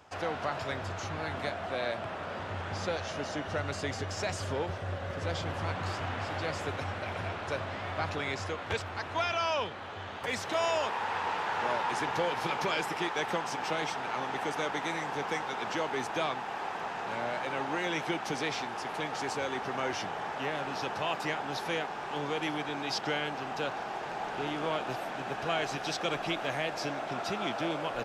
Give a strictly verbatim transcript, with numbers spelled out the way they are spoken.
Still battling to try and get their search for supremacy successful. Possession facts suggest that, that uh, battling is still... This Aguero! He scored! Well, it's important for the players to keep their concentration, Alan, because they're beginning to think that the job is done. Uh, in a really good position to clinch this early promotion. Yeah, there's a party atmosphere already within this ground, and uh, yeah, you're right, the, the players have just got to keep their heads and continue doing what they're